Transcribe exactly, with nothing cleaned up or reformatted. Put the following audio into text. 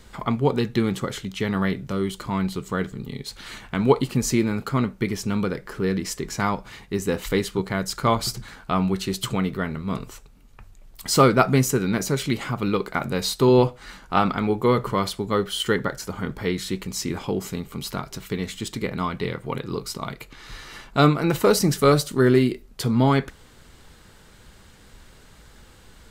and what they're doing to actually generate those kinds of revenues. And what you can see then, the kind of biggest number that clearly sticks out is their Facebook ads cost, um, which is twenty grand a month. So that being said, then let's actually have a look at their store, um, and we'll go across, we'll go straight back to the home page so you can see the whole thing from start to finish, just to get an idea of what it looks like. Um, and the first things first, really, to my